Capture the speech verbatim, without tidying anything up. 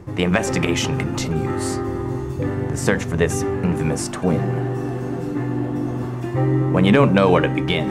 The investigation continues. The search for this infamous twin. When you don't know where to begin,